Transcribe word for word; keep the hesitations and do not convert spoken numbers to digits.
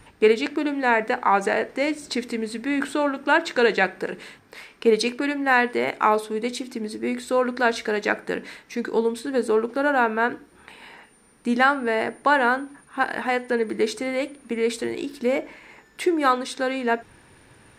Gelecek bölümlerde Azade çiftimizi büyük zorluklar çıkaracaktır. Gelecek bölümlerde Asude çiftimizi büyük zorluklar çıkaracaktır. Çünkü olumsuz ve zorluklara rağmen Dilan ve Baran hayatlarını birleştirerek birleştiren ikili tüm yanlışlarıyla